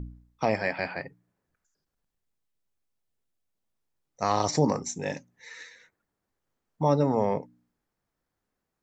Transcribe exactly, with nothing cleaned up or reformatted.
はいはいはいはい。ああ、そうなんですね。まあでも、